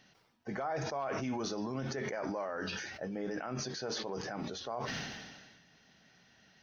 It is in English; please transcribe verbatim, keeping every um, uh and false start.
The guy thought he was a lunatic at large and made an unsuccessful attempt to stop him.